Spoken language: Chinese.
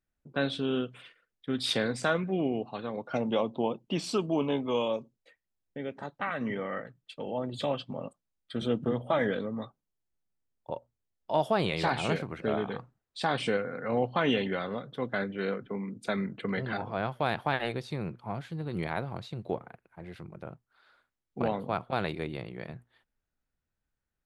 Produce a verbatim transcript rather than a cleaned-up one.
但是就前三部好像我看的比较多，第四部那个那个他大女儿，就我忘记叫什么了，就是不是换人了吗？哦哦，换演员了是夏雪，不是对对对，啊？夏雪，然后换演员了，就感觉就再就没看哦，了，好像换换一个姓，好像是那个女孩子，好像姓管还是什么的，换忘了。换换了一个演员。